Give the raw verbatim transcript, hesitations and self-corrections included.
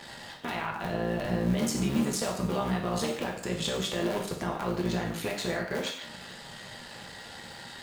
Nou ja, uh, mensen die niet hetzelfde belang hebben als ik, laat ik het even zo stellen, of dat nou ouderen zijn of flexwerkers.